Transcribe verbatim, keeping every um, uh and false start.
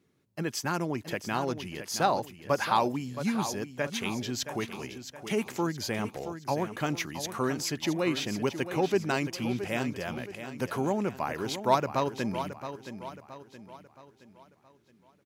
And it's not only technology itself, but how we use it that changes quickly. Take, for example, our country's current situation with the COVID nineteen pandemic. The coronavirus brought about the need